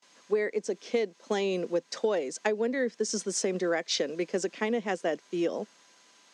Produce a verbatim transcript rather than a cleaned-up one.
where it's a kid playing with toys. I wonder if this is the same direction, because it kind of has that feel.